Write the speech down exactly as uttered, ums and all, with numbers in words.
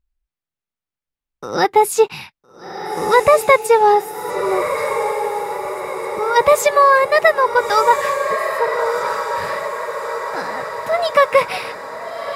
私、私たちは、その、私もあなたのことが、その、とにかく、